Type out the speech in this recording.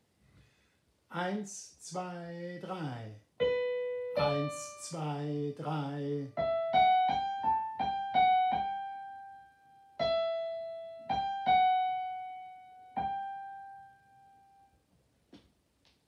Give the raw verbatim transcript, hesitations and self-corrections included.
Eins, zwei, drei. Eins, zwei, drei.